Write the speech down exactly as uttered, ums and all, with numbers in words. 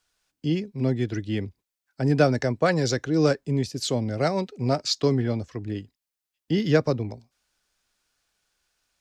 и многие другие. А недавно компания закрыла инвестиционный раунд на сто миллионов рублей. И я подумал,